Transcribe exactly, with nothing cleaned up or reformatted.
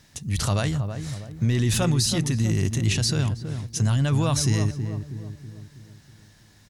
du travail, mais les femmes aussi étaient des, étaient des chasseurs. Ça n'a rien à voir. C'est